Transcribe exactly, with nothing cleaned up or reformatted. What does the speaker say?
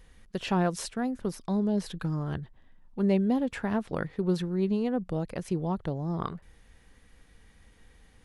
The child's strength was almost gone when they met a traveler who was reading in a book as he walked along.